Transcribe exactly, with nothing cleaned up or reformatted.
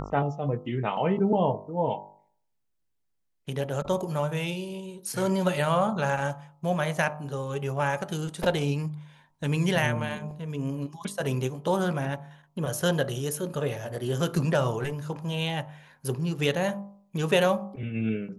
sao sao mà chịu nổi, đúng không, đúng không? Thì đợt đó tôi cũng nói với Ừ. Sơn như vậy đó, là mua máy giặt rồi điều hòa các thứ cho gia đình. Rồi mình đi làm mà, Ừ. thì mình mua cho gia đình thì cũng tốt hơn mà. Nhưng mà Sơn đợt đấy, Sơn có vẻ đợt đấy hơi cứng đầu lên không nghe, giống như Việt á. Nhớ Việt không? Ừ.